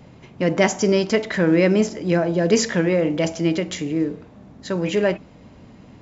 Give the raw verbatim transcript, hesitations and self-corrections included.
Your destinated career means your, your this career is destinated to you. So would you like